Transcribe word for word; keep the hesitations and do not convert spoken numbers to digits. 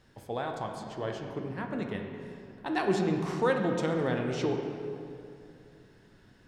A Folau type situation couldn't happen again. And that was an incredible turnaround in a short